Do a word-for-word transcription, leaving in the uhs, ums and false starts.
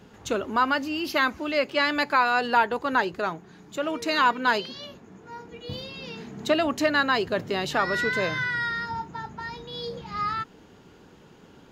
चलो मामा जी शैम्पू लेके आए, मैं लाडो को नाई कराऊं। चलो उठे आप नाई, चलो उठे ना नाई करते हैं। शाबाश उठे।